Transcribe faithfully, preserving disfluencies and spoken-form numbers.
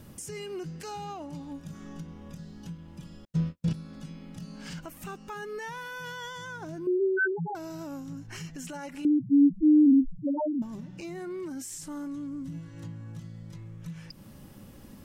seem to go. I thought by now it's like in the sun.